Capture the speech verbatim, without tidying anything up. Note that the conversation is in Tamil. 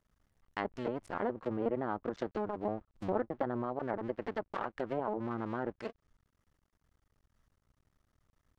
அத்லீட்ஸ் அளவுக்கு மீறின ஆக்ரோஷத்தோடவும் முரட்டுத்தனமாவும் நடந்துக்கிட்டதை பார்க்கவே அவமானமா இருக்கு.